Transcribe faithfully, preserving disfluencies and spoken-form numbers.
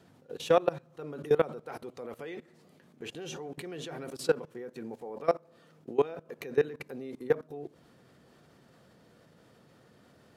إن شاء الله تم الإرادة تحت الطرفين باش ننجحوا كما نجحنا في السابق في هذه المفاوضات، وكذلك أن يبقوا